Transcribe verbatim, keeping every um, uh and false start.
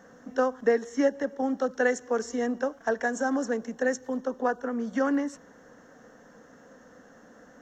del siete punto tres por ciento, alcanzamos veintitrés punto cuatro millones.